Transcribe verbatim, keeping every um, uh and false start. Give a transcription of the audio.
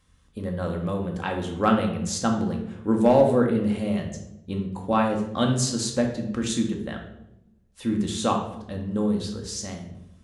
In another moment, I was running and stumbling, revolver in hand, in quiet, unsuspected pursuit of them, through the soft and noiseless sand.